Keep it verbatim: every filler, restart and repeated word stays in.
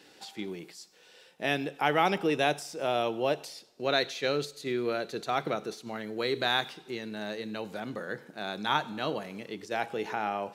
few weeks. And ironically, that's uh, what what I chose to uh, to talk about this morning, way back in uh, in November, uh, not knowing exactly how